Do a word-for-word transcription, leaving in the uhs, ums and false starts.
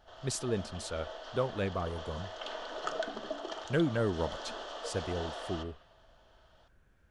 Mister Linton, sir, don't lay by your gun. No, no, Robert, said the old fool.